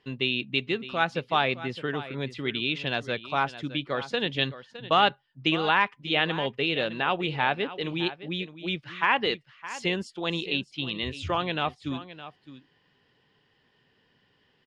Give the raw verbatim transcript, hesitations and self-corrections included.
they they did classify this radio frequency radiation as a class two B carcinogen, but they lacked the animal data. Now we have it, and we we we've had it since twenty eighteen, and it's strong enough to